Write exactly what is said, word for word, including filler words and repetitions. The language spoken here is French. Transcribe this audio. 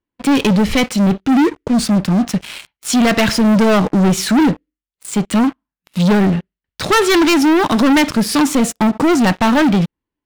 et de fait n'est plus consentante, si la personne dort ou est saoule, c'est un viol. Troisième raison, remettre sans cesse en cause la parole des victimes.